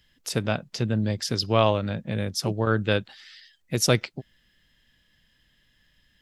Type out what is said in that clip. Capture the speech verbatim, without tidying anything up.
to that, to the mix as well. And, it, and it's a word that it's like